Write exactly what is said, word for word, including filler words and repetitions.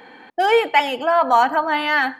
เฮ้ยแต่งอีกรอบเหรอทำไมอ่ะ